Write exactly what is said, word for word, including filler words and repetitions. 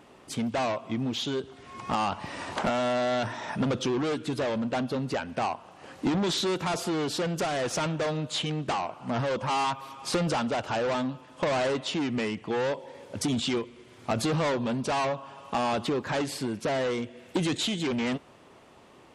请到于牧师啊，呃，那么主日就在我们当中讲道。于牧师他是生在山东青岛，然后他生长在台湾，后来去美国进修啊，之后蒙召啊，就开始在一九七九年